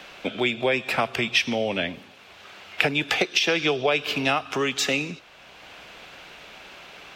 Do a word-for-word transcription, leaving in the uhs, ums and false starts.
We wake up each morning. Can you picture your waking up routine?